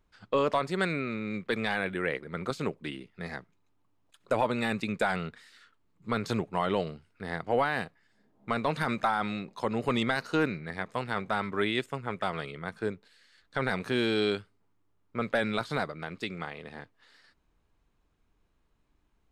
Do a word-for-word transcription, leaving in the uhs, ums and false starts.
เออตอนที่มันเป็นงานอดิเรกเนี่ยมันก็สนุกดีนะครับแต่พอเป็นงานจริงจังมันสนุกน้อยลงนะฮะเพราะว่ามันต้องทำตามคนนู้นคนนี้มากขึ้นนะครับต้องทำตามบรีฟต้องทำตามอะไรอย่างงี้มากขึ้นคำถามคือมันเป็นลักษณะแบบนั้นจริงไหมนะฮะ